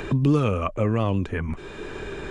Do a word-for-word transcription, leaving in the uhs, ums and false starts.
blur around him.